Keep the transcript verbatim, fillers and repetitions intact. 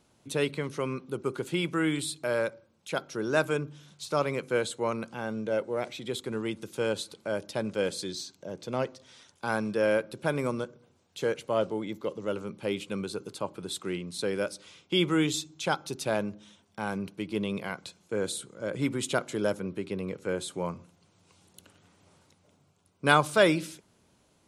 Taken from the book of Hebrews, uh, chapter eleven, starting at verse one, and uh, we're actually just going to read the first uh, ten verses uh, tonight. And uh, depending on the Church Bible, you've got the relevant page numbers at the top of the screen. So that's Hebrews chapter ten, and beginning at verse uh, Hebrews chapter eleven, beginning at verse one. Now faith